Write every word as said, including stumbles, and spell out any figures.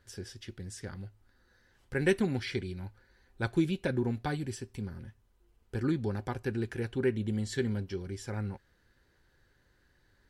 se ci pensiamo. Prendete un moscerino, la cui vita dura un paio di settimane. Per lui buona parte delle creature di dimensioni maggiori saranno